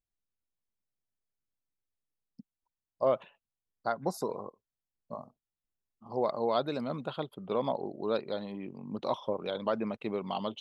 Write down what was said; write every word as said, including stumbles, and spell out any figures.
آه، ع بُصّوا آه. هو هو عادل إمام دخل في الدراما و ويعني متأخّر، يعني بعد ما كِبِر ما عملش